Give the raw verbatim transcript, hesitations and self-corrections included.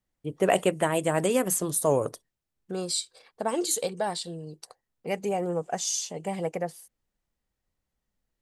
دي بتبقى كبده عادي عاديه بس مستورده. ماشي. طب عندي سؤال بقى، عشان بجد يعني ما بقاش جاهله كده في